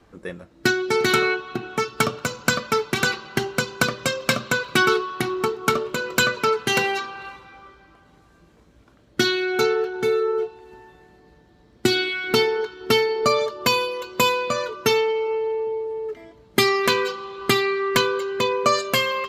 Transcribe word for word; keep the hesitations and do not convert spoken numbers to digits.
¿entiendes?